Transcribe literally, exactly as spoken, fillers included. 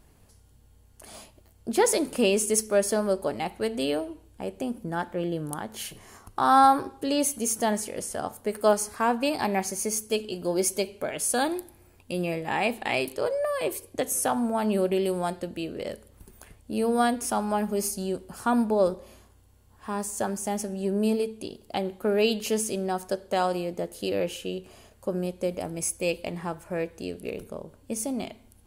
Just in case this person will connect with you, I think not really much. Um, please distance yourself, because having a narcissistic, egoistic person in your life, I don't know if that's someone you really want to be with. You want someone who's you, humble, has some sense of humility, and courageous enough to tell you that he or she committed a mistake and have hurt you, Virgo. Isn't it?